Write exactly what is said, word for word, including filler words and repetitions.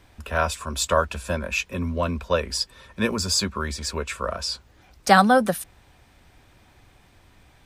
cast from start to finish in one place. And it was a super easy switch for us. Download the